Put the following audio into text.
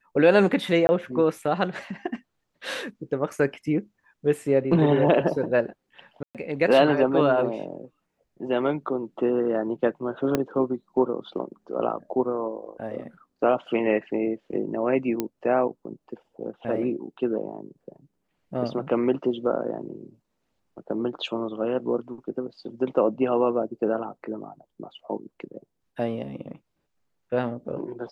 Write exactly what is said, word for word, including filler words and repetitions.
ولو انا ما كانش ليا قوي في الكوره الصراحه. أنا كنت بخسر كتير، بس يعني الدنيا كانت شغاله. ما جاتش لا انا معايا الكوره زمان قوي. زمان كنت يعني كانت my favorite hobby كورة اصلا، كنت بلعب كورة. ايوه، كنت بلعب في في في نوادي وبتاع، وكنت في ايوه. فريق وكده يعني. بس ما اه، كملتش بقى يعني، ما كملتش وانا صغير برضو كده، بس فضلت اقضيها بقى بعد كده العب كده مع مع صحابي كده ايوه، ايوه، أيوة. فاهمك. اه. يعني.